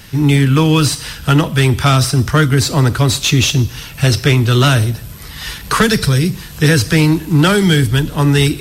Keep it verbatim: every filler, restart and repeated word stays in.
New laws are not being passed and progress on the Constitution has been delayed. Critically, there has been no movement on the